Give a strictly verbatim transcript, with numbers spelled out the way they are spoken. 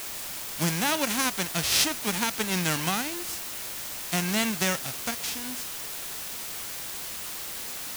When that would happen, a shift would happen in their minds, and then their affections